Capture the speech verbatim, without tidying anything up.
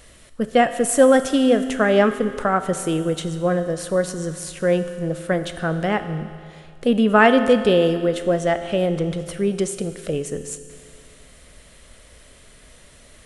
With that facility of triumphant prophecy, which is one of the sources of strength in the French combatant, they divided the day which was at hand into three distinct phases.